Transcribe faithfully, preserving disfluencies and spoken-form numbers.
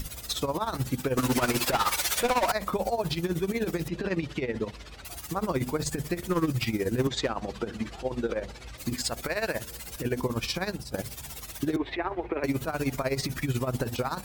passo avanti per l'umanità. Però ecco, oggi nel duemilaventitré mi chiedo, ma noi queste tecnologie le usiamo per diffondere il sapere e le conoscenze? Le usiamo per aiutare i paesi più svantaggiati?